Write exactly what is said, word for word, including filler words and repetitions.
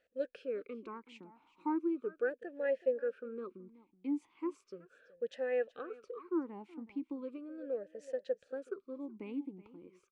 Look here, in Darkshire, hardly the breadth of my finger from Milton is Heston, which I have often heard of from people living in the north as such a pleasant little bathing place.